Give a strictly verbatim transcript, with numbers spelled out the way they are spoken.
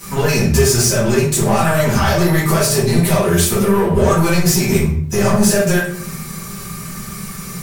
and disassembly to honoring highly requested new colors for their award-winning seating. They always have their